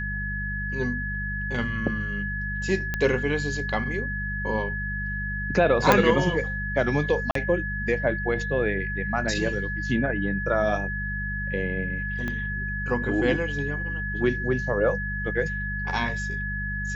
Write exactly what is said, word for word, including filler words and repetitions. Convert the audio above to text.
Um, ¿Sí te refieres a ese cambio? ¿O? Claro, o sea, ah, lo no. que pasa es que claro, un momento Michael deja el puesto de, de manager sí. de la oficina y entra eh, el Rockefeller Will, se llama una cosa. Will, Will Ferrell, creo que es. Ah, ese.